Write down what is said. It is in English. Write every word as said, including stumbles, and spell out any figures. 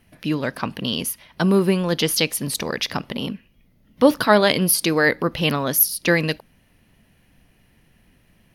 Buehler Companies, a moving logistics and storage company. Both Carla and Stuart were panelists during the